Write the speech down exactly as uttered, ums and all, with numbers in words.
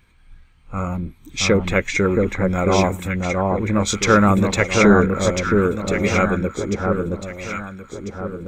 Um, show um, texture, we can turn that off. Turn that off. We can also turn on the texture uh, we have in the texture.